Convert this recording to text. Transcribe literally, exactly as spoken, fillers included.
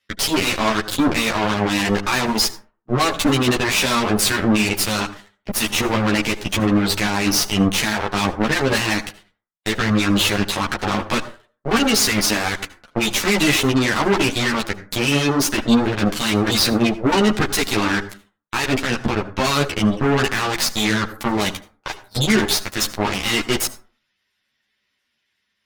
T A R Q A R O N. I always love tuning into their show, and certainly it's a, it's a joy when I get to join those guys and chat about whatever the heck they bring me on the show to talk about. But when you say, Zach, we transition here, I want to hear about the games that you have been playing recently. One in particular, I've been trying to put a bug in your and Alex's ear for like years at this point, and it's